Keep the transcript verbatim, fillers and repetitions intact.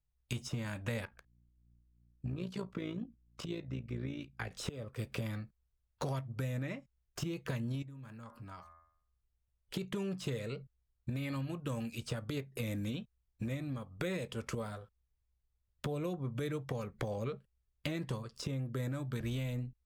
i ceng adek. Ngico piny tye digri acel keken. Kot bene tye ka nyido manok nok. Ki tungcel nino mudong i cabit eni nen maber tutwal. Polo bedo pol pol ento ceng bene obedo ryeny.